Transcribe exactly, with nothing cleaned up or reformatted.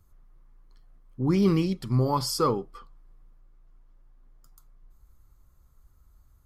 We need more soap.